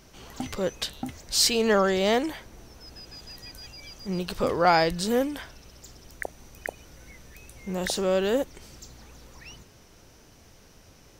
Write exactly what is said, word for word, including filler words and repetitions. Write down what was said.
put scenery in, and you can put rides in, and that's about it.